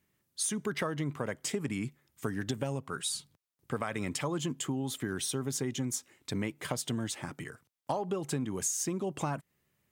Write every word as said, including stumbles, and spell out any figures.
Supercharging productivity for your developers. Providing intelligent tools for your service agents to make customers happier. All built into a single platform.